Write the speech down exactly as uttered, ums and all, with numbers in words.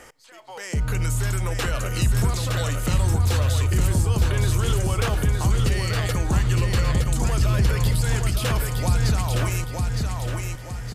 Bad, couldn't have said it no better. He pressure or he federal pressure. If it's up, then it's really whatever. I'm yeah, ain't no regular metal. Too much ice, they keep saying be careful. Watch out, we watch out, we